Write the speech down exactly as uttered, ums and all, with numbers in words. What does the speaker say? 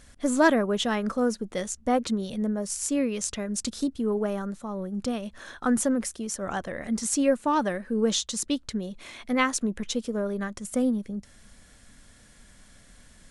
His letter, which I enclose with this, begged me in the most serious terms to keep you away on the following day, on some excuse or other, and to see your father, who wished to speak to me, and asked me particularly not to say anything